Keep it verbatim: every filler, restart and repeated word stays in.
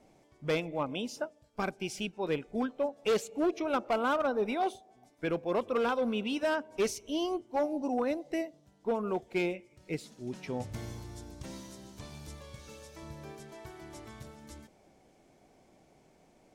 Vengo a misa, participo del culto, escucho la palabra de Dios, pero por otro lado mi vida es incongruente con lo que escucho.